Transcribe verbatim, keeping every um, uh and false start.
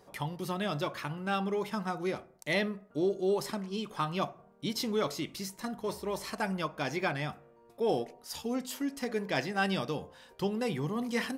경부선에 얹어 강남으로 향하고요. 엠 오오삼이 광역, 이 친구 역시 비슷한 코스로 사당역까지 가네요. 꼭 서울 출퇴근까지는 아니어도 동네 요런 게 한